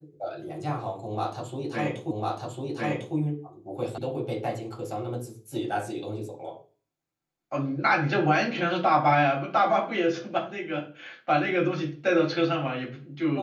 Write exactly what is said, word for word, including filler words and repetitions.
呃，廉价航空嘛，它所以它的对。托嘛，它所以它的对。托运不会很都会被带进客舱，那么自自己带自己东西走咯。哦，那你这完全是大巴呀，不大巴不也是把那个把那个东西带到车上吗？也不就